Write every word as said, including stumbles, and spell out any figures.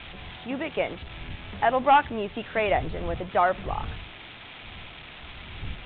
Cubic Inch, Edelbrock Musi crate engine with a D A R P lock.